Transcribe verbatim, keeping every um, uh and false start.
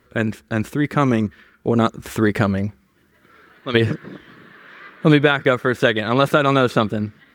and and three coming, or not three coming. Let me let me back up for a second, unless I don't know something.